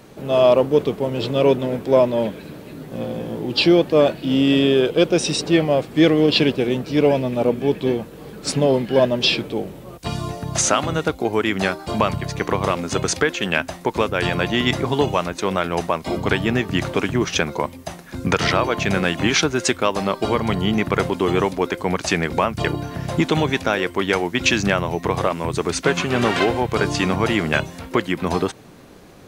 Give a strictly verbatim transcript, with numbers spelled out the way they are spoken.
На работу по международному плану э, учета, и эта система в первую очередь ориентирована на работу с новым планом счетов. Саме на такого рівня банківське програмне забезпечення покладає надії і голова Національного банку України Віктор Ющенко. Держава чи не найбільше зацікавлена у гармонійній перебудові роботи комерційних банків і тому вітає появу вітчизняного програмного забезпечення нового операційного рівня, подібного до